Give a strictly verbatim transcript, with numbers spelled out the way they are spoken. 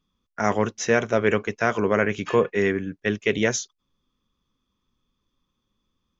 agortzear da beroketa globalarekiko epelkeriaz